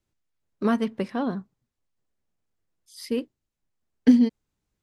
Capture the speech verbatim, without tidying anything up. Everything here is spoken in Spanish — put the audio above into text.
Más despejada. Sí.